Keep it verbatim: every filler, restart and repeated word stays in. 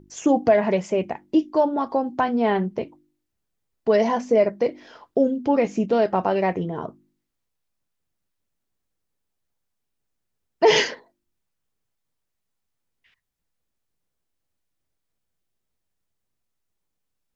súper receta. Y como acompañante, puedes hacerte un purecito de papa gratinado.